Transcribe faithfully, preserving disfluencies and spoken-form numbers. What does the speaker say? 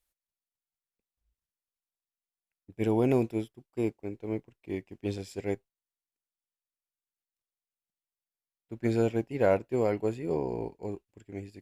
Pero bueno, entonces tú qué, cuéntame por qué, qué piensas, re- ¿tú piensas retirarte o algo así? ¿O, o porque me dijiste